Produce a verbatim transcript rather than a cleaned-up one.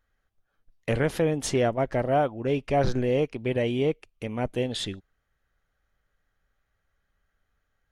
Erreferentzia bakarra gure ikasleek beraiek ematen ziguten.